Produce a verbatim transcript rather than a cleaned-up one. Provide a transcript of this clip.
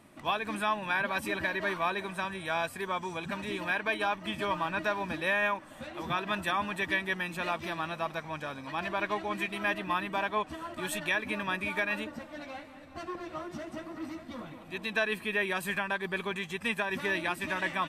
वालेकुम सलाम उमैर बासी अलखैरी भाई, वालेकुम सलाम जी। यासरी बाबू वेलकम जी। उमैर भाई आपकी जो अमानत है वो मैं ले आया हूँ, अब गालबन जाओ मुझे कहेंगे मैं इंशाल्लाह आपकी अमानत आप तक पहुँचा दूंगा। मानी बारको कौन सी टीम है जी? मानी बारको यूसी गैल की नुमाइंदगी करें जी। जितनी तारीफ की जाए यासिर टांडा की, बिल्कुल जी जितनी तारीफ की जाए यासिर टांडा का